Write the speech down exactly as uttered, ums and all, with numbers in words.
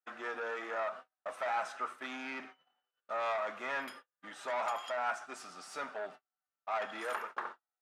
get a, uh, a faster feed. Uh, again, you saw how fast, this is a simple idea, but